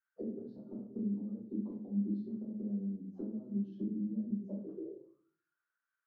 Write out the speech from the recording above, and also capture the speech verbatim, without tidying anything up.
Enpresaren horrekiko konplizitatearen itzala luzeegia litzateke.